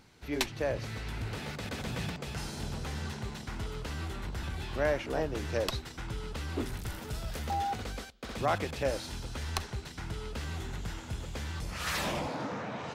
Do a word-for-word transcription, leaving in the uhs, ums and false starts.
Fuse test. Crash landing test. Rocket test.